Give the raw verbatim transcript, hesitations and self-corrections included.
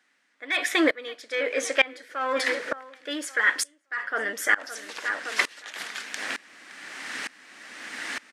The next thing that we need to do is again to fold these flaps back on themselves.